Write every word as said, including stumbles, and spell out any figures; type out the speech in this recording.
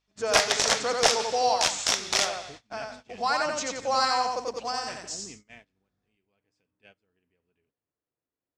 the, the centrifugal force. The, uh, uh, why don't you fly off of the planets?